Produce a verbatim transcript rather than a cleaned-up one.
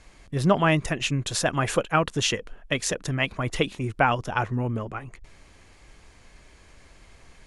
It is not my intention to set my foot out of the ship except to make my take-leave bow to Admiral Milbank.